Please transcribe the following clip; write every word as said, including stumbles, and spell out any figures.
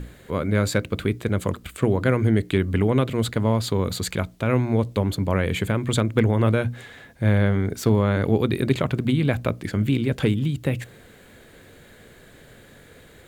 När jag har sett på Twitter när folk frågar om hur mycket belånade de ska vara så, så skrattar de åt de som bara är tjugofem procent belånade. Eh, så, och det, det är klart att det blir lätt att liksom vilja ta i lite extra.